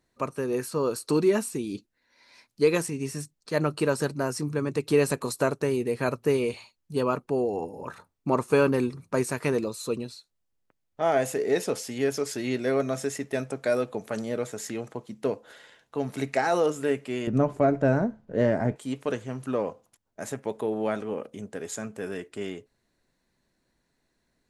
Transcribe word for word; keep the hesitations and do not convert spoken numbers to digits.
aparte de eso estudias y llegas y dices, ya no quiero hacer nada, simplemente quieres acostarte y dejarte llevar por Morfeo en el paisaje de los sueños. Ah, ese, eso sí, eso sí. Luego no sé si te han tocado compañeros así un poquito complicados de que no falta. ¿Eh? Eh, aquí, por ejemplo, hace poco hubo algo interesante de que